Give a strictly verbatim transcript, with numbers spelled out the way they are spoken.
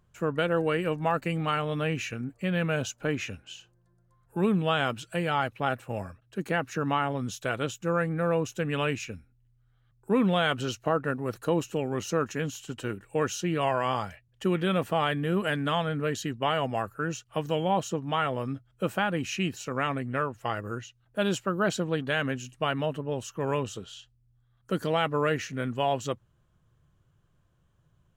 for a better way of marking myelination in M S patients. Rune Labs' A I platform to capture myelin status during neurostimulation. Rune Labs has partnered with Coastal Research Institute, or C R I, to identify new and non-invasive biomarkers of the loss of myelin, the fatty sheath surrounding nerve fibers, that is progressively damaged by multiple sclerosis. The collaboration involves a